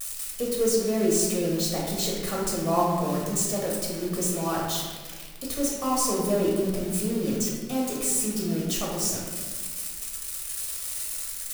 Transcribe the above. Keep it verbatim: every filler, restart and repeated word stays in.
It was very strange that he should come to Longbourn instead of to Lucas Lodge. It was also very inconvenient and exceedingly troublesome.